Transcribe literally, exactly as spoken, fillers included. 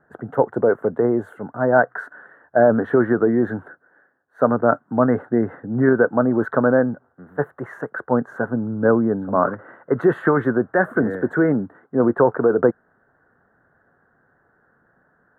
It's been talked about for days from Ajax. Um, it shows you they're using some of that money. They knew that money was coming in. Mm-hmm. fifty-six point seven million, Mark. It just shows you the difference yeah. between, you know, we talk about the big